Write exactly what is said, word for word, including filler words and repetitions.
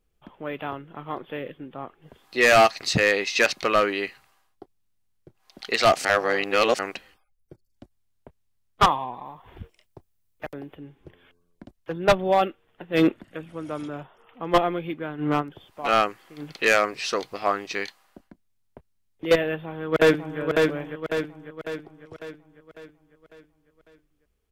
Way down. I can't see it. It's in darkness. Yeah, I can see it. It's just below you. It's like Pharaoh all around. Aww. Skeleton. There's another one. I think there's one down there. I'm, I'm gonna keep going around the spot. Um, yeah, I'm just sort of behind you. Yeah, there's like a wave, a wave, a wave, a wave, a wave, a wave, a wave, a wave, a wave.